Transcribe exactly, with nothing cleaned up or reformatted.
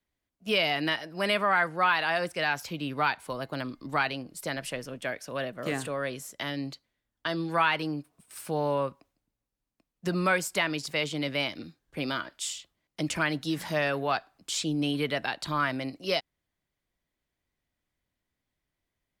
Yeah, and that whenever I write, I always get asked, who do you write for? Like when I'm writing stand-up shows or jokes or whatever, yeah. or stories, and I'm writing for the most damaged version of Em, pretty much, and trying to give her what she needed at that time. And, yeah.